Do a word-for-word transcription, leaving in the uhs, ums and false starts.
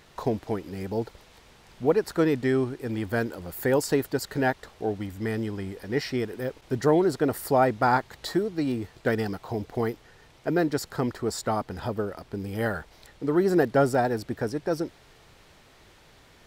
comb point enabled. What it's going to do in the event of a fail-safe disconnect or we've manually initiated it, the drone is going to fly back to the dynamic comb point and then just come to a stop and hover up in the air. And the reason it does that is because it doesn't